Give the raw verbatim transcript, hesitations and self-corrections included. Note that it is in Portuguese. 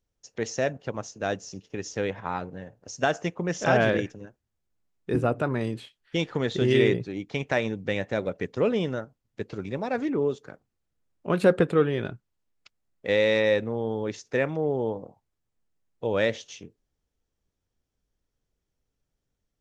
Você percebe que é uma cidade assim, que cresceu errado, né? As cidades têm que começar É, direito, né? exatamente. Quem que começou E direito e quem tá indo bem até agora? Petrolina. Petrolina é maravilhoso, cara. onde é Petrolina? É no extremo oeste.